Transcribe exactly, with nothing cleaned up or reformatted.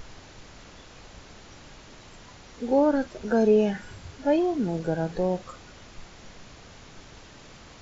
Город в горе, военный городок.